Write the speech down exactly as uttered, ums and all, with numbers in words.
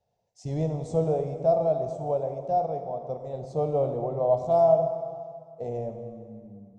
Si viene un solo de guitarra, le subo a la guitarra y cuando termine el solo le vuelvo a bajar. Eh,